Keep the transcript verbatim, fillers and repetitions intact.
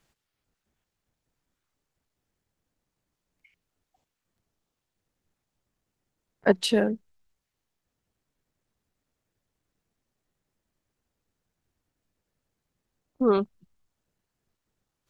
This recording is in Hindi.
अच्छा। हम्म।